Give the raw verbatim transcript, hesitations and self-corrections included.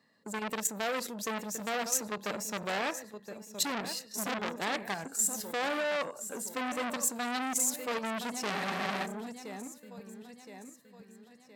zainteresowałeś lub zainteresowałaś sobie tę osobę czymś, sobą, tak? tak. Swoją, swoimi zainteresowaniami, swoim życiem.